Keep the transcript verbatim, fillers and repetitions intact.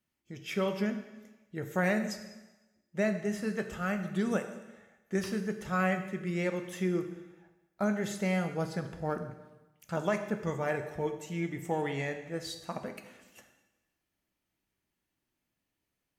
your children, your friends, then this is the time to do it. This is the time to be able to understand what's important. I'd like to provide a quote to you before we end this topic.